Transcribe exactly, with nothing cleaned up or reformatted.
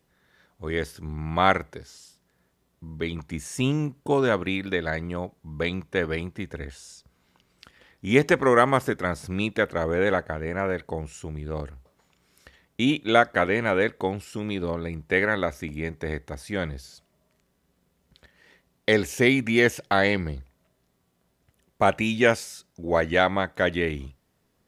Hoy es martes veinticinco de abril del año veinte veintitrés. Y este programa se transmite a través de la cadena del consumidor. Y la cadena del consumidor le integran las siguientes estaciones. El seiscientos diez A M, Patillas, Guayama, Calley.